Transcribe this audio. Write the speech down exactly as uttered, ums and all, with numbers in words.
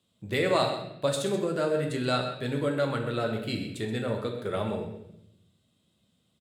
దేవ పశ్చిమ గోదావరి జిల్లా పెనుగొండ మండలానికి చెందిన ఒక గ్రామం.